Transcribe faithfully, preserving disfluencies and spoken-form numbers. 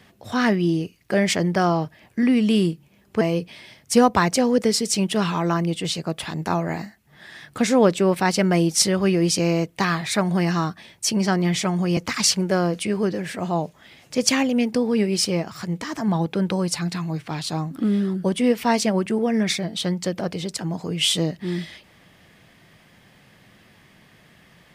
话语跟神的律例，只要把教会的事情做好了，你就是一个传道人。可是我就发现每一次会有一些大盛会哈，青少年盛会也大型的聚会的时候，在家里面都会有一些很大的矛盾，都会常常会发生。嗯，我就会发现，我就问了神，神这到底是怎么回事？嗯。